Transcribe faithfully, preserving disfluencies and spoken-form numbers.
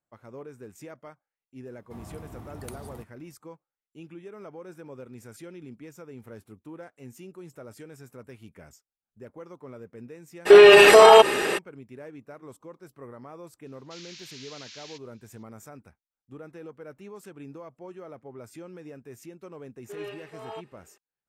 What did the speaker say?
Trabajadores del CIAPA y de la Comisión Estatal del Agua de Jalisco incluyeron labores de modernización y limpieza de infraestructura en cinco instalaciones estratégicas. De acuerdo con la dependencia, la permitirá evitar los cortes programados que normalmente se llevan a cabo durante Semana Santa. Durante el operativo se brindó apoyo a la población mediante ciento noventa y seis viajes de pipas,